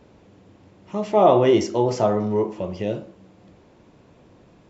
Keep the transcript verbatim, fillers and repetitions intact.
how far away is Old Sarum Road from here